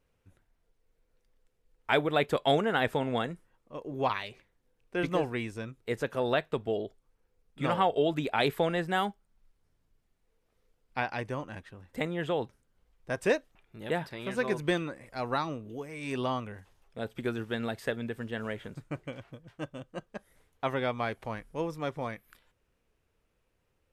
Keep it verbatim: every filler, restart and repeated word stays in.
I would like to own an iPhone one. Uh, why? There's no reason. It's a collectible. Do you no. know how old the iPhone is now? I, I don't actually. Ten years old. That's it? Yep, yeah. ten years Sounds like old. It's been around way longer. That's because there's been like seven different generations. I forgot my point. What was my point?